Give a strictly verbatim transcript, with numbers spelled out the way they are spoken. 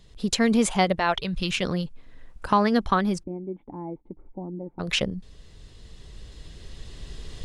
He turned his head about impatiently, calling upon his bandaged eyes to perform their function.